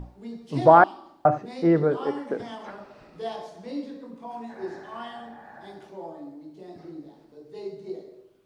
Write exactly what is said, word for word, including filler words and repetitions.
Why does evil exist? That's major component is iron and chlorine. We can't do that, but they did.